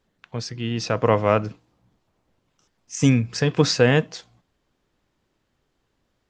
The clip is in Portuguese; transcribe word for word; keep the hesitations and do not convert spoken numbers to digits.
Consegui ser aprovado. Sim, cem por cento.